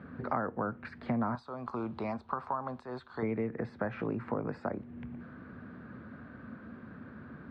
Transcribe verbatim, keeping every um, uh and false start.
Artworks can also include dance performances created especially for the site.